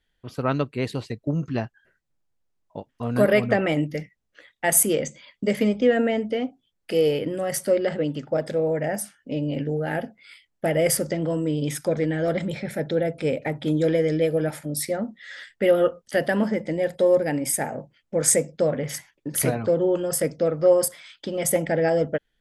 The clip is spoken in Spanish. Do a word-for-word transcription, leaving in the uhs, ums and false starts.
observando que eso se cumpla o, o no, o no. Correctamente, así es. Definitivamente que no estoy las veinticuatro horas en el lugar. Para eso tengo mis coordinadores, mi jefatura, que, a quien yo le delego la función, pero tratamos de tener todo organizado por sectores. El Claro. sector uno, sector dos, quién está encargado del